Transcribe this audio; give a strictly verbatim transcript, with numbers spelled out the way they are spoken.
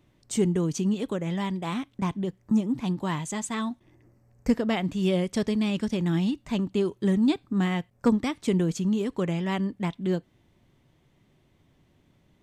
chuyển đổi chính nghĩa của Đài Loan đã đạt được những thành quả ra sao? Thưa các bạn, thì cho tới nay có thể nói thành tựu lớn nhất mà công tác chuyển đổi chính nghĩa của Đài Loan đạt được